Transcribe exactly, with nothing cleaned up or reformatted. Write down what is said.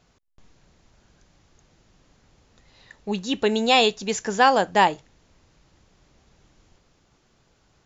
уйди поменяй я тебе сказала дай